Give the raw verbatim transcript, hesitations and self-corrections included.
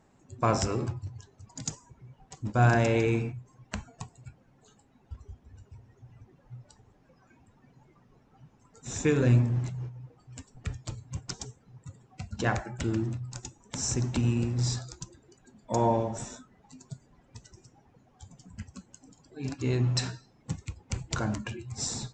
puzzle by filling capital cities of related countries.